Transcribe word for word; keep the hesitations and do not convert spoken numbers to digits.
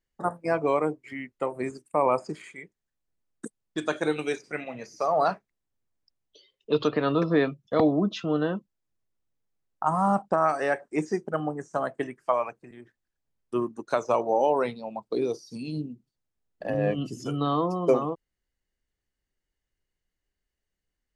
pra mim agora de talvez ir pra lá assistir. Você tá querendo ver esse Premonição, é? Eu tô querendo ver. É o último, né? Ah, tá. É, esse Premonição é aquele que fala daquele, do, do casal Warren, ou uma coisa assim. É, Hum, que são, Não, não.